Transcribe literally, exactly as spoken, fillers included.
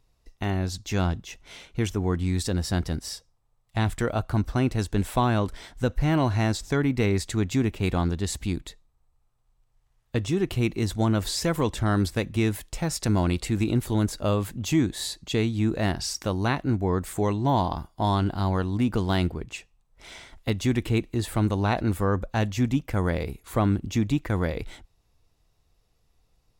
as judge. Here's the word used in a sentence. After a complaint has been filed, the panel has thirty days to adjudicate on the dispute. Adjudicate is one of several terms that give testimony to the influence of jus, J U S, the Latin word for law, on our legal language. Adjudicate is from the Latin verb adjudicare, from judicare,